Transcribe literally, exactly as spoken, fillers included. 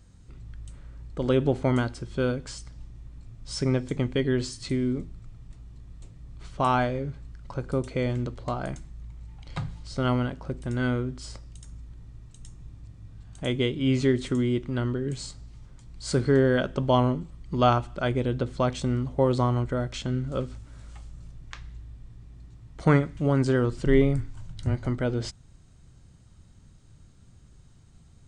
the label format to fixed, significant figures to five, click OK and apply. So now when I click the nodes, I get easier to read numbers. So here at the bottom left, I get a deflection horizontal direction of zero point one zero three. I'm going to compare this